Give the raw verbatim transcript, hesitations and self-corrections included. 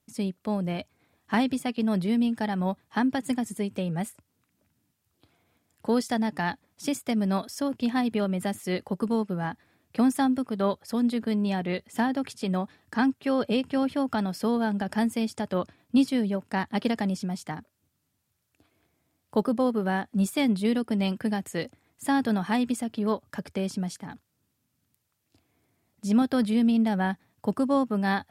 す一方で、配備先の住民からも反発が続いています。こうした中、システムの早期配備を目指す国防部は、キョンサンブクドソンジュ郡にあるサード基地の環境影響評価の草案が完成したとにじゅうよっか明らかにしました。国防部はにせんじゅうろくねんくがつ、サードの配備先を確定しました。地元住民らは、国防部が